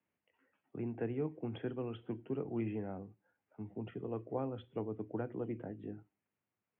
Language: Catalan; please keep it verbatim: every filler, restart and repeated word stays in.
L'interior conserva l'estructura original, en funció de la qual es troba decorat l'habitatge.